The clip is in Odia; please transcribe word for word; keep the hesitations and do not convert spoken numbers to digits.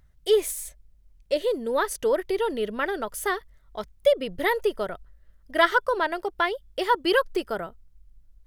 ଇସ୍, ଏହି ନୂଆ ଷ୍ଟୋର୍‌ଟିର ନିର୍ମାଣ ନକ୍ସା ଅତି ବିଭ୍ରାନ୍ତିକର। ଗ୍ରାହକମାନଙ୍କ ପାଇଁ ଏହା ବିରକ୍ତିକର।